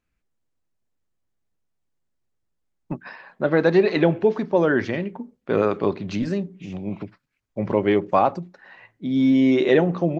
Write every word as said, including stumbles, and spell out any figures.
Na verdade, ele, ele é um pouco hipoalergênico, pelo, pelo que dizem, nunca comprovei o fato. E ele é um cão